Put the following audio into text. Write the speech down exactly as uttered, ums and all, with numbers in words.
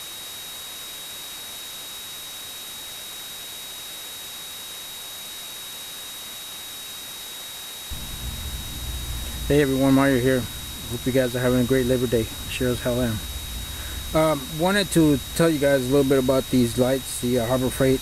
Hey everyone, Mario here. Hope you guys are having a great Labor Day. Sure as hell am. Um, wanted to tell you guys a little bit about these lights, the uh, Harbor Freight